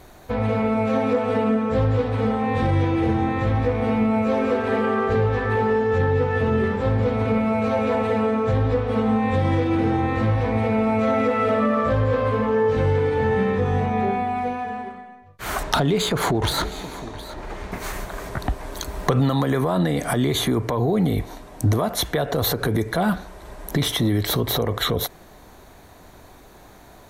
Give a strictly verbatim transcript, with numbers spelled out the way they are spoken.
Алеся Фурс. Пад намаляванай Алесію пагоняй двадцать пятого сакавіка тысяча девятьсот сорок шостого